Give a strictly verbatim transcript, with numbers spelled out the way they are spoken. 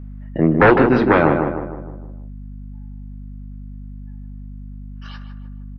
and bolted as well.